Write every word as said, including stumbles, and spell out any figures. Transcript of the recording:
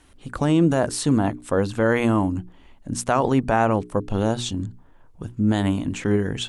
He claimed that sumac for his very own and stoutly battled for possession with many intruders.